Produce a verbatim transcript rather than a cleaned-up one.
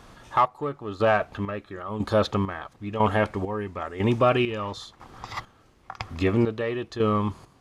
How quick was that to make your own custom map? You don't have to worry about anybody else giving the data to them.